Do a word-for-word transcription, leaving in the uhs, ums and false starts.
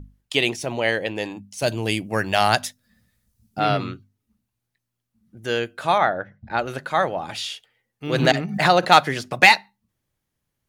getting somewhere and then suddenly we're not. Mm-hmm. Um, the car out of the car wash mm-hmm. when that helicopter just bap